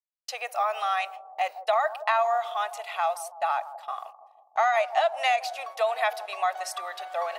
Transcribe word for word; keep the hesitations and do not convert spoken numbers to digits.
Tickets online at dark hour haunted house dot com. All right, up next, you don't have to be Martha Stewart to throw an